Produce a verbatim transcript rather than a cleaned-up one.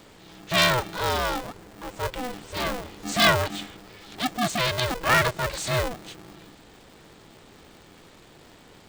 Hell, oh, a fucking sandwich. It was a new part of a sandwich.